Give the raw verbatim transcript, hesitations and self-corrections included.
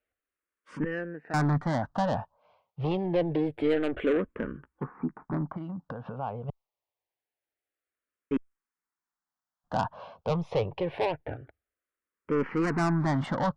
Snön faller tätare. Vinden biter genom plåten och sikten krymper för varje vecka. De sänker farten. Det är fredagen den tjugoåttonde